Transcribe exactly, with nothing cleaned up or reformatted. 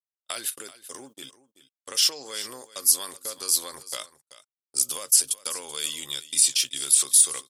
Альфред Рубель прошел войну от звонка до звонка. С двадцать второго июня тысяча девятьсот сорок